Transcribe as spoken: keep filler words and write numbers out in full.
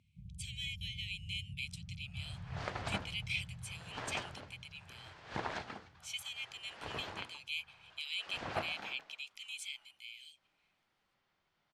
처마에 걸려있는 메주들이며 뒷뜰을 가득 채운 장독대들이며 시선을 끄는 풍경들 덕에 여행객들의 발길이 끊이지 않는데요.